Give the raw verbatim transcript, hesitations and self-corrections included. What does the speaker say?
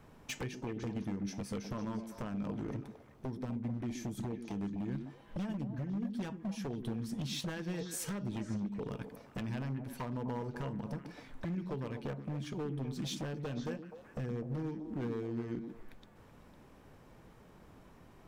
altmış beş golde gidiyormuş mesela, şu an altı tane alıyorum. Buradan bin beş yüz gold gelebiliyor. Yani günlük yapmış olduğumuz işlere sadece günlük olarak, yani herhangi bir farma bağlı kalmadan günlük olarak yapmış olduğumuz işlerden de e, bu e,